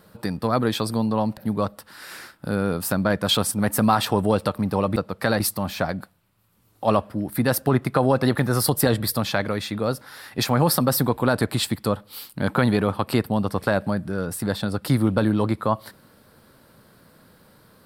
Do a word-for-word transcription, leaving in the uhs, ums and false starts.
Én továbbra is azt gondolom, nyugat szembeállítással szerintem egyszer máshol voltak, mint ahol a, a kelebiztonság alapú Fidesz politika volt. Egyébként ez a szociális biztonságra is igaz. És ha majd hosszan beszélünk, akkor lehet, hogy a Kiss Viktor könyvéről, ha két mondatot lehet majd szívesen, ez a kívül-belül logika.